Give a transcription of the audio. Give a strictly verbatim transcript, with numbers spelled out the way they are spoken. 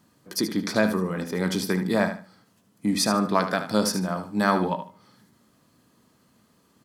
particularly clever or anything. I just think, yeah, you sound like that person now. Now what?